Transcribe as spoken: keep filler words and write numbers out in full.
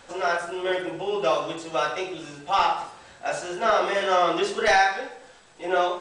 I'm not an American Bulldog with you. I think it was his pops. I says, nah, man, um, this would happen, you know.